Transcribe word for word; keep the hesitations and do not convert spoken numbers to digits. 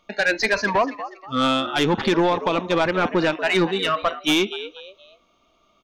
Currency का symbol. I hope कि रो और कॉलम के बारे में आपको जानकारी होगी। यहाँ पर ए